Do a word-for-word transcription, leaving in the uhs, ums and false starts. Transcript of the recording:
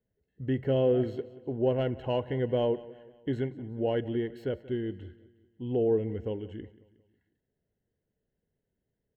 because what I'm talking about isn't widely accepted lore and mythology.